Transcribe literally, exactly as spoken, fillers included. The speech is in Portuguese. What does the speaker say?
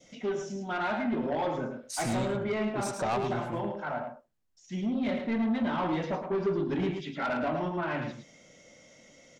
assim, maravilhosa. Sim, aquela ambientação do Japão, cara, sim, é fenomenal. E essa coisa do drift, cara, dá uma magia